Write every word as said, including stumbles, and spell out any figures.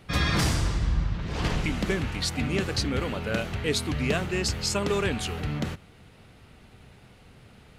Την Πέμπτη στη μία τα ξημερώματα, Estudiantes San Lorenzo.